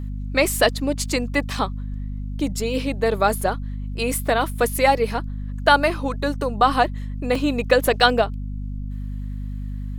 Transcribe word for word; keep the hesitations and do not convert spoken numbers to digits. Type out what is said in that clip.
ਮੈਂ ਸੱਚਮੁੱਚ ਚਿੰਤਤ ਹਾਂ ਕੀ ਜੇ ਇਹ ਦਰਵਾਜ਼ਾ ਇਸ ਤਰ੍ਹਾਂ ਫਸਿਆ ਰਿਹਾ ਤਾਂ ਮੈਂ ਹੋਟਲ ਤੋਂ ਬਾਹਰ ਨਹੀਂ ਨਿਕਲ ਸਕਾਂਗਾ।